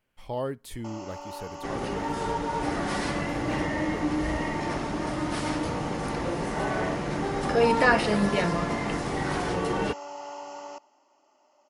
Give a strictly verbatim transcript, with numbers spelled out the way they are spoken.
hard to, like you said, it's hard to. 可以大声一点吗？